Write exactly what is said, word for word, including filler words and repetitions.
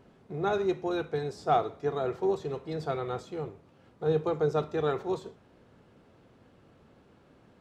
Nadie puede pensar Tierra del Fuego si no piensa la nación. Nadie puede pensar Tierra del Fuego si...